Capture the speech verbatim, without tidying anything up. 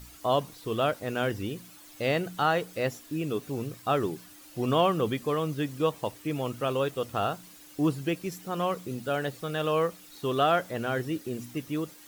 of solar energy N I S ই নতুন আৰু পুনৰ নৱীকৰণযোগ্য শক্তি মন্ত্ৰালয় তথা উজবেকিস্তানৰ ইণ্টাৰনেশ্যনেলৰ ছলাৰ এনাৰ্জি ইনষ্টিটিউট